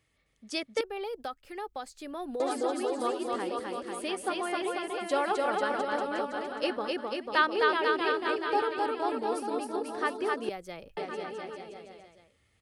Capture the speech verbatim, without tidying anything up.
ଯେତେବେଳେ ଦକ୍ଷିଣ ପଶ୍ଚିମ ମୌସୁମୀ ବହିଥାଏ, ସେ ସମୟରେ ଜଳପ୍ରବାହ ଏବଂ ତାମିଲନାଡୁରେ ଉତ୍ତର ପୂର୍ବ ମୌସୁମୀକୁ ଖାଦ୍ୟ ଦିଆଯାଏ ।